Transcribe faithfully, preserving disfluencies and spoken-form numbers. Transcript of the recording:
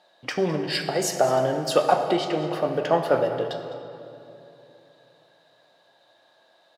Bitumen-Schweißbahnen zur Abdichtung von Beton verwendet.